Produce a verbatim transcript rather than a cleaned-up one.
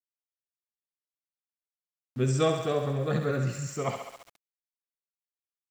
بالضبط آه، فالموضوع هيبقى لذيذ الصراحة.